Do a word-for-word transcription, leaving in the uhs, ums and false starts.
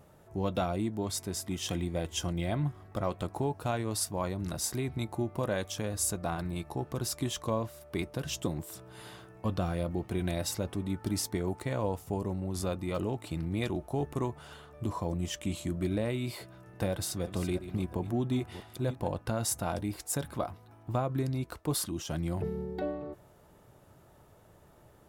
V oddaji boste slišali več o njem, prav tako kaj o svojem nasledniku poreče sedanji koprski škof Peter Štumpf. Oddaja bo prinesla tudi prispevke o forumu za dialog in mir v Kopru, duhovniških jubilejih ter svetoletni pobudi Lepota starih cerkva. Vabljeni k poslušanju.